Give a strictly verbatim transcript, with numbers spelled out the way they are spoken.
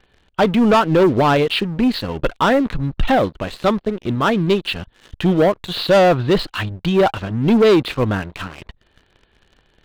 I do not know why it should be so, but I am compelled by something in my nature to want to serve this idea of a new age for mankind.